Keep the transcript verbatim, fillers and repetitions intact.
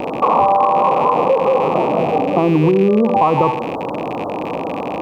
And we are the